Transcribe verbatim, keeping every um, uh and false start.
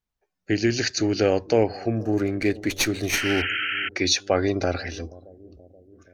Бэлэглэх зүйлээ одоо хүн бүр ингээд бичүүлнэ шүү гэж багийн дарга хэлэв.